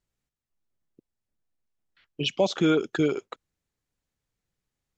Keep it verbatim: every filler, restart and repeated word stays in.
Et je pense que, que